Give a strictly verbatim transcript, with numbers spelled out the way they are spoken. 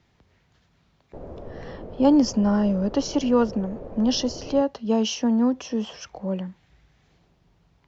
я не знаю это серьезно мне шесть лет я еще не учусь в школе